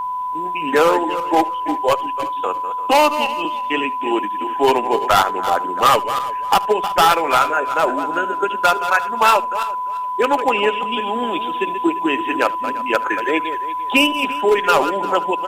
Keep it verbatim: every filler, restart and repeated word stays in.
um milhão e poucos mil votos no Espírito Santo. Todos os eleitores que foram votar no Magno Malta apostaram lá na, na urna no candidato Magno Malta. Eu não conheço nenhum, e se você me conhecer, me, me apresente, quem foi na urna votar